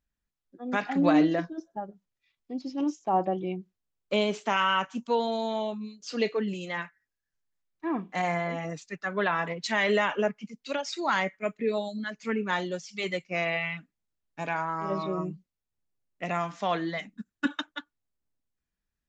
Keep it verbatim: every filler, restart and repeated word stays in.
Non, Park eh, non ci Güell. sono stata. Non ci sono stata lì. E sta tipo mh, sulle colline. Ah, ok. È spettacolare, cioè la- l'architettura sua è proprio un altro livello, si vede che Hai era, ragione. era folle.